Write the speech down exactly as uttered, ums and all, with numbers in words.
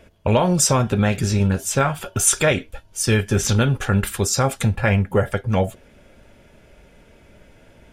Alongside the magazine itself, Escape served as an imprint for self-contained graphic novels.